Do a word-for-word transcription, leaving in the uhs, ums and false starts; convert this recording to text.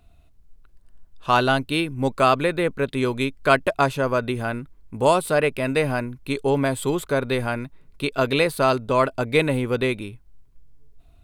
ਹਾਲਾਂਕਿ, ਮੁਕਾਬਲੇ ਦੇ ਪ੍ਰਤੀਯੋਗੀ ਘੱਟ ਆਸ਼ਾਵਾਦੀ ਹਨ, ਬਹੁਤ ਸਾਰੇ ਕਹਿੰਦੇ ਹਨ ਕਿ ਉਹ ਮਹਿਸੂਸ ਕਰਦੇ ਹਨ ਕਿ ਅਗਲੇ ਸਾਲ ਦੌੜ ਅੱਗੇ ਨਹੀਂ ਵਧੇਗੀ।